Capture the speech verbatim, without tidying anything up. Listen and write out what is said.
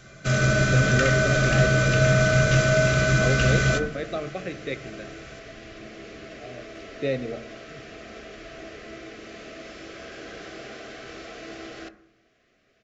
اول ما يطلع من البحر يتاكل ده تاني بقى.